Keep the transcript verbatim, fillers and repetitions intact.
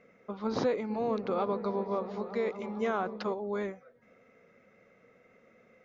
Bavuze impundu, abagabo bavuge imyato we